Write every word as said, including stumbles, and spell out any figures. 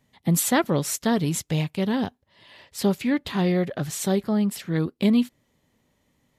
and several studies back it up. So if you're tired of cycling through any